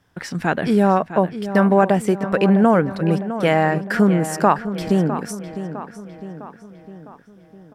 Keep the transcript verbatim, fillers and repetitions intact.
som föder. Ja, och ja, de båda sitter på enormt mycket kunskap kring just.